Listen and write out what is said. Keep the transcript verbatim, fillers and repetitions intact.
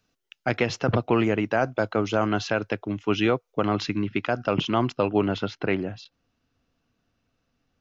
Aquesta peculiaritat va causar una certa confusió quant al significat dels noms d'algunes estrelles.